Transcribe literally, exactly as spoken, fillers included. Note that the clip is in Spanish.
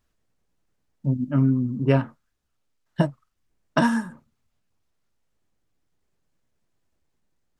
Mm, ya.